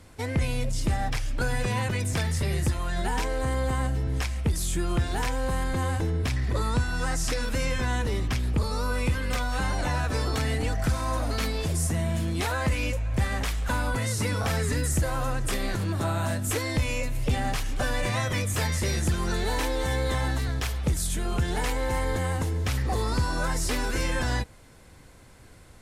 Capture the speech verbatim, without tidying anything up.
I need ya, but every touch is ooh la la la. It's true, la la la. Ooh, I should be running. Ooh, you know I love it when you call me señorita. I wish it wasn't so damn hard to leave ya, but every touch is ooh la la la. It's true, la la la. Ooh, I should be running.